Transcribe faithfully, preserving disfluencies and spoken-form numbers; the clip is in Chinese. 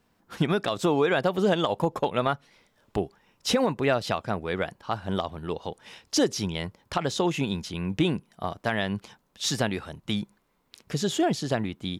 有没有搞错？微软它不是很老扣扣了吗？不，千万不要小看微软，它很老很落后。这几年它的搜寻引擎 Bing 啊，当然市占率很低。可是虽然市占率低，